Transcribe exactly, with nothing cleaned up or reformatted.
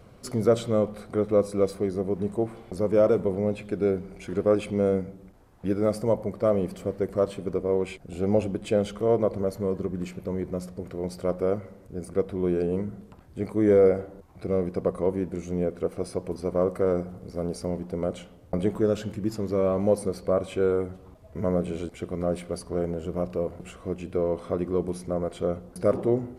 Wszystkim zacznę od gratulacji dla swoich zawodników za wiarę, bo w momencie, kiedy przegrywaliśmy jedenastoma punktami w czwartej kwarcie, wydawało się, że może być ciężko, natomiast my odrobiliśmy tą jedenastopunktową stratę, więc gratuluję im. Dziękuję trenerowi Tabakowi, drużynie Trefla Sopot za walkę, za niesamowity mecz. Dziękuję naszym kibicom za mocne wsparcie. Mam nadzieję, że przekonaliśmy po raz kolejny, że warto przychodzić do hali Globus na mecze startu.